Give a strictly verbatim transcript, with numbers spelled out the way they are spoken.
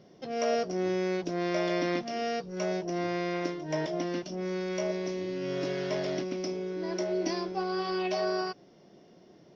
ನನ್ನ ಬಾಳ